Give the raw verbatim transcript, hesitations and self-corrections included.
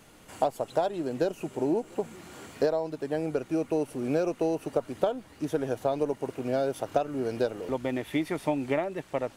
a sacar y vender su producto. Era donde tenían invertido todo su dinero, todo su capital, y se les está dando la oportunidad de sacarlo y venderlo. Los beneficios son grandes para